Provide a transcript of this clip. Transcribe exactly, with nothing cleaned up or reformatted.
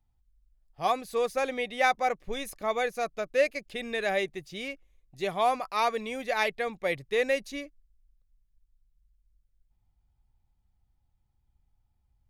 हम social media पर फूसि खबरिसँ ततेक खिन्न रहैत छी जे हम आब न्यूज आइटम पढ़िते नहि छी।